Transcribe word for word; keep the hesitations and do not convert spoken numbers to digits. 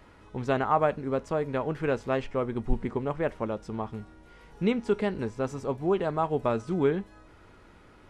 um seine Arbeiten überzeugender und für das leichtgläubige Publikum noch wertvoller zu machen. Nehmt zur Kenntnis, dass es, obwohl der Marobasul